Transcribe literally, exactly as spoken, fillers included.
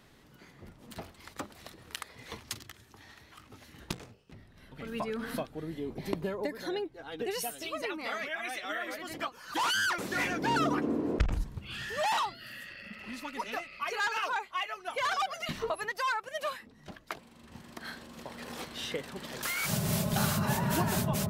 Okay, what do we fuck, do? Fuck, what do we do? Dude, they're they're coming. There. Yeah, they're just standing there. Right, where is it? Where are we supposed to go? No! No! You just fucking hit it? I don't know! I don't know! Get out! Open the, open the door! Open the door! Fuck. Shit, okay. What the fuck?